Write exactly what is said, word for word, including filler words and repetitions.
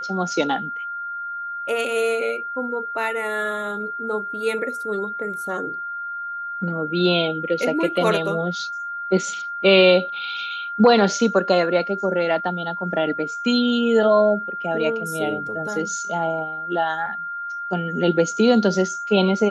emocionante. Eh, como para noviembre estuvimos pensando. Noviembre, o Es sea que muy corto. tenemos, es, eh, bueno, sí, porque habría que correr a- también a comprar el vestido, porque habría Mm, que mirar sí, total. entonces eh, la, con el vestido, entonces, ¿qué